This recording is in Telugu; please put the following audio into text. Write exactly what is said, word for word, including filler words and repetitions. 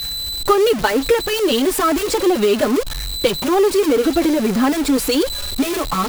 కొన్ని బైక్లపై నేను సాధించగల వేగం, టెక్నాలజీ మెరుగుపడిన విధానం చూసి నేను